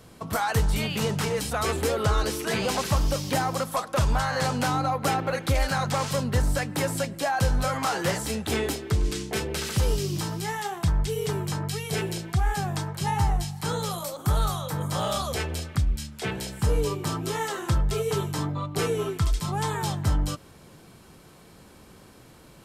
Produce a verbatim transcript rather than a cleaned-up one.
Prodigy, being dishonest, real honestly. I'm a fucked up guy with a fucked up mind, and I'm not alright, but I cannot run from this. I guess I gotta learn my lesson, kid.